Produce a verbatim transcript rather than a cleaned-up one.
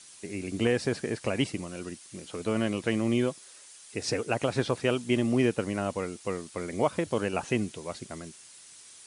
el inglés es, es clarísimo, en el, sobre todo en el Reino Unido, que se, la clase social viene muy determinada por el, por, por el lenguaje, por el acento, básicamente.